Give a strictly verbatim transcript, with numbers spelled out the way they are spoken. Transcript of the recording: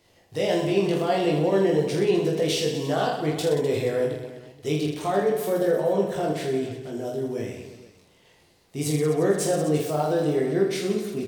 Then, being divinely warned in a dream that they should not return to Herod, they departed for their own country another way. These are your words, Heavenly Father. They are your truth. We